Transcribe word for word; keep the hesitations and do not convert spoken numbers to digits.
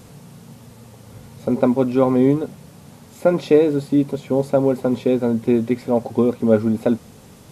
Santa Poggio en met une. Sanchez aussi, attention, Samuel Sanchez, un d'excellents coureurs qui m'a joué des salles